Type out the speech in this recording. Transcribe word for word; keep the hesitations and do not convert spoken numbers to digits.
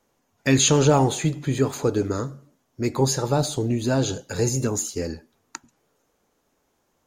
Elle changea ensuite plusieurs fois de main, mais conserva son usage résidentiel.